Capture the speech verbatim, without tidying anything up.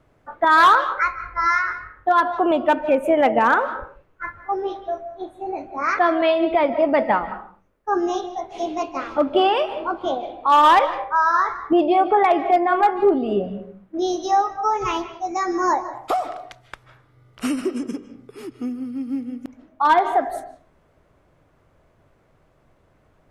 अक्का अक्का तो आपको मेकअप कैसे लगा? आपको मेकअप कैसे लगा? कमेंट करके बताओ। कमेंट करके बताओ। Okay okay. और और वीडियो को लाइक करना मत भूलिए। वीडियो को लाइक करना मत और सब्सक्राइब